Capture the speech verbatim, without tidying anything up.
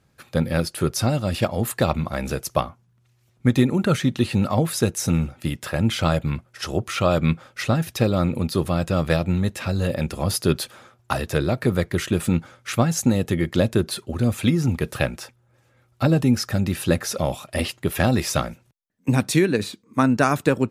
denn er ist für zahlreiche Aufgaben einsetzbar. Mit den unterschiedlichen Aufsätzen wie Trennscheiben, Schrubbscheiben, Schleiftellern und so weiter werden Metalle entrostet, alte Lacke weggeschliffen, Schweißnähte geglättet oder Fliesen getrennt. Allerdings kann die Flex auch echt gefährlich sein. Natürlich, man darf der